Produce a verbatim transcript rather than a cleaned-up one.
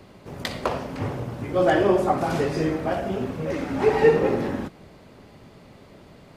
Because I know sometimes they say bad things.